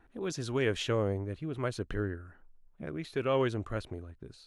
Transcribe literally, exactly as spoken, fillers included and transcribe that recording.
It was his way of showing that he was my superior. At least it always impressed me like this.